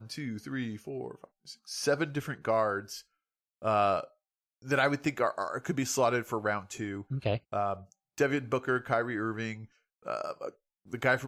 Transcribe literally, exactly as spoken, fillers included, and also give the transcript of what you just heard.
two, three, four, five, six, seven different guards uh, that I would think are, are could be slotted for round two. Okay. Um, Devin Booker, Kyrie Irving, uh, the guy from